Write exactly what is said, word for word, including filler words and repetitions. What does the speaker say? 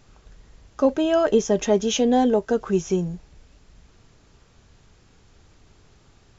Kopi O IS A Traditional Local Cuisine